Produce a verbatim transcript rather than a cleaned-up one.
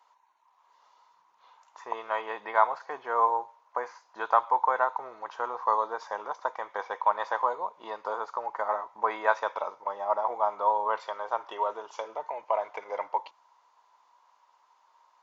Sí, no, y digamos que yo, pues yo tampoco era como mucho de los juegos de Zelda hasta que empecé con ese juego y entonces como que ahora voy hacia atrás, voy ahora jugando versiones antiguas del Zelda como para entender un poquito.